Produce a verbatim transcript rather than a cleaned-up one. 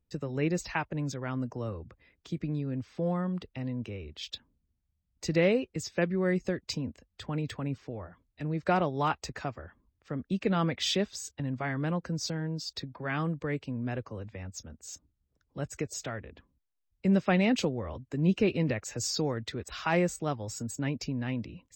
to the latest happenings around the globe, keeping you informed and engaged. Today is February thirteenth, twenty twenty-four, and we've got a lot to cover, from economic shifts and environmental concerns to groundbreaking medical advancements. Let's get started. In the financial world, the Nikkei index has soared to its highest level since nineteen ninety,